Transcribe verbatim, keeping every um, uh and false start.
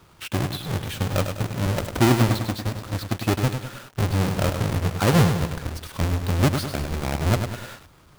stimmt, die schon ab April diskutiert hat und die eigenen Podcast-Fragen Deluxe eingeladen hat.